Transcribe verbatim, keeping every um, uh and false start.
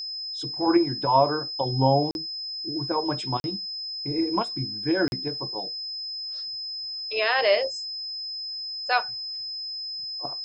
supporting your daughter alone without much money? It must be very difficult. Yeah, it is. So.